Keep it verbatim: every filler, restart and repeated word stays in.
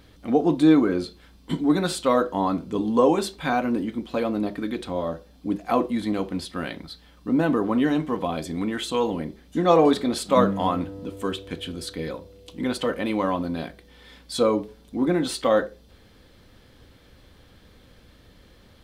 And what we'll do is, we're going to start on the lowest pattern that you can play on the neck of the guitar without using open strings. Remember, when you're improvising, when you're soloing, you're not always going to start on the first pitch of the scale. You're going to start anywhere on the neck. So we're going to just start